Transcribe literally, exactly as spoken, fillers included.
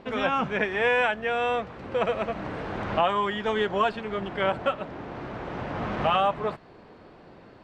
안녕하세요. 예, 안녕. 아유, 이 더위에 뭐 하시는 겁니까? 아, 앞으로